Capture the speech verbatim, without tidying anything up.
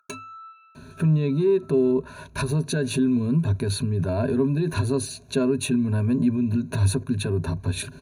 얘기 또 다섯 자 질문 받겠습니다. 여러분들이 다섯 자로 질문하면 이분들 다섯 글자로 답하실